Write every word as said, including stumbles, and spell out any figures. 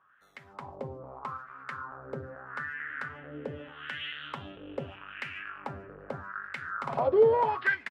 波動拳